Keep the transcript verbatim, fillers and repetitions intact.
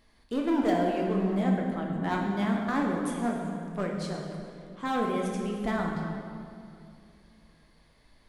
Even though you will never climb the mountain now, I will tell you, for a joke, how it is to be found.